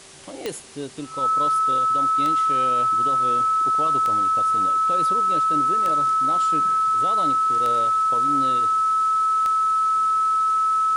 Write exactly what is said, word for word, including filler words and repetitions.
To nie jest tylko proste domknięcie budowy układu komunikacyjnego. To jest również ten wymiar naszych zadań, które powinny